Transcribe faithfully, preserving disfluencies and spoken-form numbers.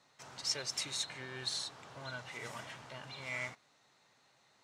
Just has two screws, one up here, one down here.